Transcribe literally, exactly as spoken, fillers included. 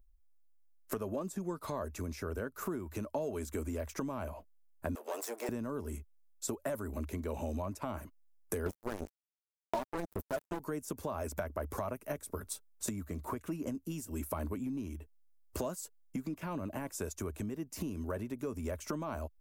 For the ones who work hard to ensure their crew can always go the extra mile, and the ones who get in early so everyone can go home on time, there's Ring, offering professional-grade supplies backed by product experts so you can quickly and easily find what you need. Plus, you can count on access to a committed team ready to go the extra mile